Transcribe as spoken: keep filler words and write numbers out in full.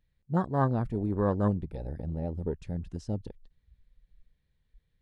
Not long after we were alone together and Layla returned to the subject.